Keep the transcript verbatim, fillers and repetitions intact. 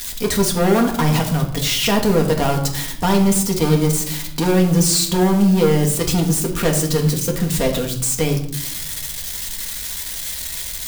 It was worn, I have not the shadow of a doubt, by Mister Davis during the stormy years that he was the President of the Confederate States.